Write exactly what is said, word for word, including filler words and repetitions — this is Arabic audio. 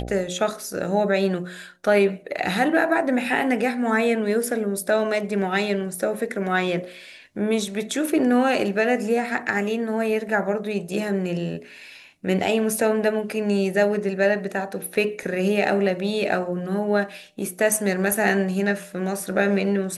شخص هو بعينه. طيب هل بقى بعد ما يحقق نجاح معين ويوصل لمستوى مادي معين ومستوى فكر معين، مش بتشوفي ان هو البلد ليها حق عليه ان هو يرجع برضو يديها من ال... من اي مستوى من ده؟ ممكن يزود البلد بتاعته بفكر هي اولى بيه، او ان هو يستثمر مثلا هنا في مصر بقى، بما ان